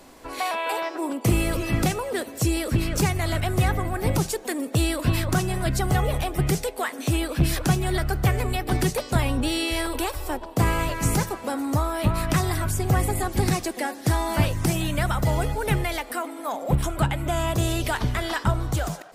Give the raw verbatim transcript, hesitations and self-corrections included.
Em buồn thiêu, đang muốn được chiều. Trai nào làm em nhớ và muốn thấy một chút tình yêu. Bao nhiêu người trong ngóng nhưng em vẫn cứ thấy quạnh hiu. Bao nhiêu lời có cánh em nghe vẫn cứ thấy toàn điêu. Ghép vào tai, sát vào bờ môi. Anh là học sinh ngoan sáng sớm thứ hai cho cờ thôi. Vậy thì nếu bảo bối muốn đêm nay là không ngủ, không gọi anh daddy, gọi anh là ông chủ.